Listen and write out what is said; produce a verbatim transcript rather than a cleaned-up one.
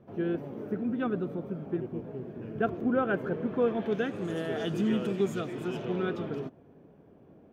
que c'est compliqué en fait de sortir du P L P. Dark Ruler elle serait plus cohérente au deck mais elle diminue ton gosser, ça c'est problématique.